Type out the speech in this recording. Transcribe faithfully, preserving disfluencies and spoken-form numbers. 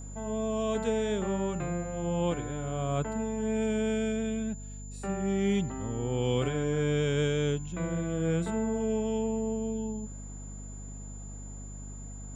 ode onore a te, Signore Gesù.